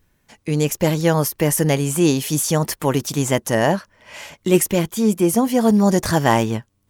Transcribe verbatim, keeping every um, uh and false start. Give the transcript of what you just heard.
Une expérience personnalisée et efficiente pour l'utilisateur, l'expertise des environnements de travail.